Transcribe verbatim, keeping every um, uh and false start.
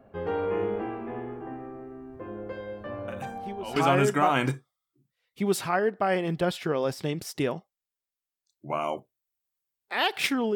He was always on his grind. By, he was hired by an industrialist named Steele. Wow. Actually,